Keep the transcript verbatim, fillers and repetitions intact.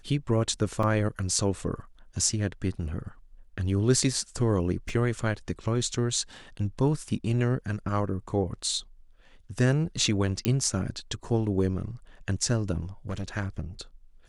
He brought the fire and sulphur, as he had bidden her. And Ulysses thoroughly purified the cloisters and both the inner and outer courts. Then she went inside to call the women and tell them what had happened.